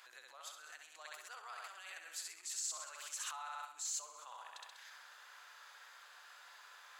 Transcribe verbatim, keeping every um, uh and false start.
And he'd like, is that right? Come in. And it was, it was just so, like, his heart, he was so kind.